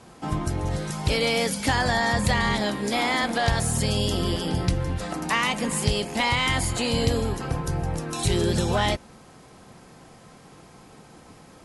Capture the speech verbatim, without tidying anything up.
It is colors I have never seen. I can see past you to the white